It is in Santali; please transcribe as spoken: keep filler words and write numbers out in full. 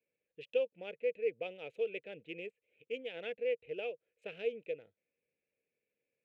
ᱥᱴᱚᱠ ᱢᱟᱨᱠᱮᱴ ᱨᱮ ᱵᱟᱝ ᱟᱥᱚᱜ ᱞᱮᱠᱟᱱ ᱡᱤᱱᱤᱥ ᱤᱧ ᱟᱱᱟᱴ ᱨᱮ ᱴᱷᱮᱞᱟᱣ ᱥᱟᱦᱟᱤᱧ ᱠᱟᱱᱟ ᱾